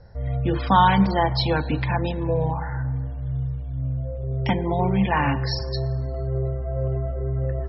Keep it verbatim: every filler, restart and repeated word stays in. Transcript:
you find that you are becoming more and more relaxed.